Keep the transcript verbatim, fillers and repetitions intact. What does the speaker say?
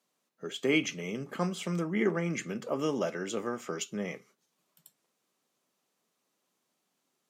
Her stage name comes from the rearrangement of the letters of her first name.